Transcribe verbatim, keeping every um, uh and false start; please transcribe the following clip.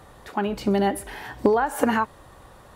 twenty-two minutes, less than half